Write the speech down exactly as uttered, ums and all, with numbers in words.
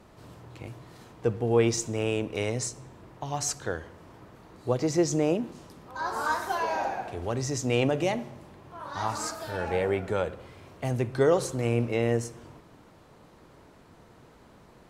Okay. The boy's name is Oscar. What is his name? Oscar. Okay, what is his name again? Oscar. Oscar. Very good. And the girl's name is